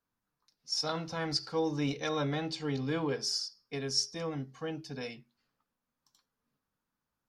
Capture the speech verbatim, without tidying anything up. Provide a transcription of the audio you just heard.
Sometimes called the "Elementary Lewis", it is still in print today.